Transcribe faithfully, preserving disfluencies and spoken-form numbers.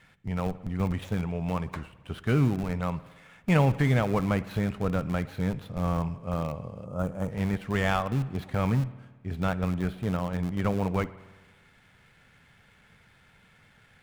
You know, you're going to be sending more money to, to school, and um, you know, figuring out what makes sense, what doesn't make sense. Um, uh, and it's reality. It's coming. It's not going to just, you know, and you don't want to wait.